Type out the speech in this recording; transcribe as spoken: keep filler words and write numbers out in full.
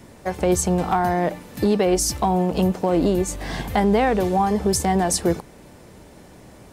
We're facing our eBay's own employees, and they're the one who send us requests.